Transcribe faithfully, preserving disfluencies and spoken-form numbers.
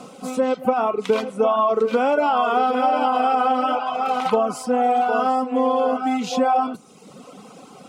سپر بزار برم واسه عمو میشم